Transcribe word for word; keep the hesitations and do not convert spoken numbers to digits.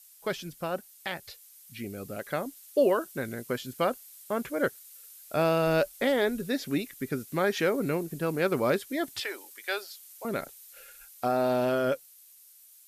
questionspod at gmail dot com or ninety-nine questions pod on Twitter. Uh, and this week, because it's my show and no one can tell me otherwise, we have two, because why not? Uh,